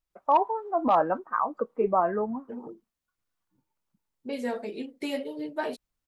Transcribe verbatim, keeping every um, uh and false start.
tốt á, nó bền lắm Thảo, cực kỳ bền luôn á. Đúng. Bây giờ phải ưu tiên những cái vậy.